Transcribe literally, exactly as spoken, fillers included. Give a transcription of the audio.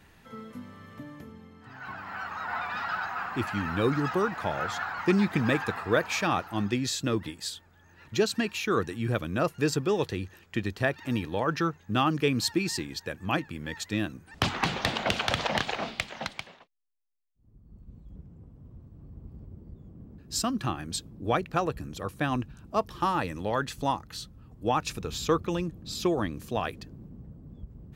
If you know your bird calls, then you can make the correct shot on these snow geese. Just make sure that you have enough visibility to detect any larger, non-game species that might be mixed in. Sometimes white pelicans are found up high in large flocks. Watch for the circling, soaring flight.